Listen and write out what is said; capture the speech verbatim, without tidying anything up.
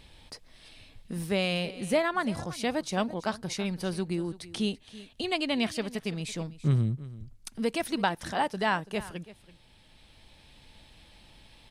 וזה למה אני חושבת שהיום כל כך קשה למצוא זוגיות. כי אם נגיד אני עכשיו יצאתי מישהו, וכיף לי בהתחלה, אתה יודע, כיף רגע.